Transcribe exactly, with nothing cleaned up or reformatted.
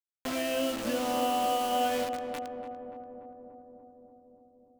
will die.